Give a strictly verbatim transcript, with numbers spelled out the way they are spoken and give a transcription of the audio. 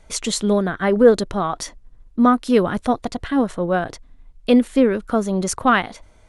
Mistress Lorna, I will depart. Mark you, I thought that a powerful word, in fear of causing disquiet.